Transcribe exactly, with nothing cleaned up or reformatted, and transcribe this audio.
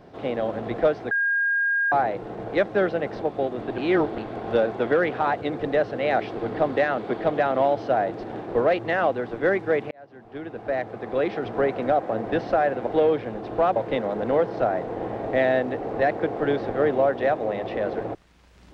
volcano, and because the high, if there's an explosion, that the, the the very hot incandescent ash that would come down could come down all sides. But right now, there's a very great hazard due to the fact that the glacier is breaking up on this side of the explosion. It's probably a volcano on the north side, and that could produce a very large avalanche hazard.